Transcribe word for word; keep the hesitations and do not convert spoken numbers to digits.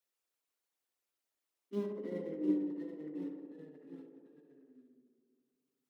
음음음음음음음.